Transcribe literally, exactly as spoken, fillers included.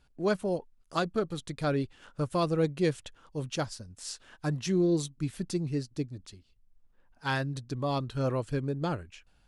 Wherefore I purpose to carry her father a gift of jacinths and jewels befitting his dignity, and demand her of him in marriage.